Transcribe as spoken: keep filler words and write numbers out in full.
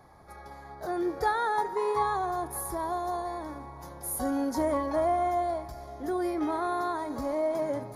În-dar viața, sângele lui m-a